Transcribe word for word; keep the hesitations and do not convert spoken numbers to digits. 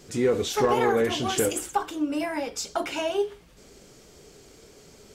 idea of a strong relationship is fucking marriage, okay?